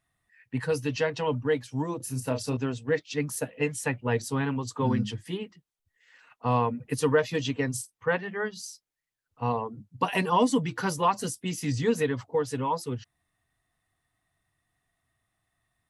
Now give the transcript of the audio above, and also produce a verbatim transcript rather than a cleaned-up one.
because the jejunum breaks roots and stuff. So there's rich insect, insect life. So animals go mm. in to feed. Um, it's a refuge against predators. Um, but and also because lots of species use it, of course, it also